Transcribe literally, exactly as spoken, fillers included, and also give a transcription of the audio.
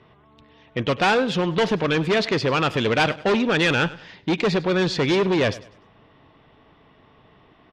En total son doce ponencias que se van a celebrar hoy y mañana y que se pueden seguir vía